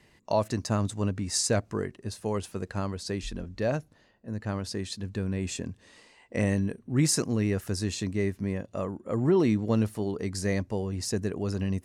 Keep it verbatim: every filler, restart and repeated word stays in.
oftentimes want to be separate as far as for the conversation of death and the conversation of donation. And recently, a physician gave me a, a, a really wonderful example. He said that it wasn't anything